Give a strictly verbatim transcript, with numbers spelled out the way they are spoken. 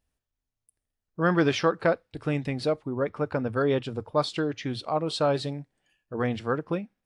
Remember the shortcut to clean things up. We right-click on the very edge of the cluster, choose Auto Sizing, Arrange Vertically.